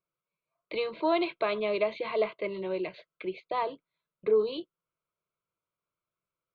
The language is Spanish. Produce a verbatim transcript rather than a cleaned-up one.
Triunfó en España gracias a las telenovelas "Cristal", "Rubí".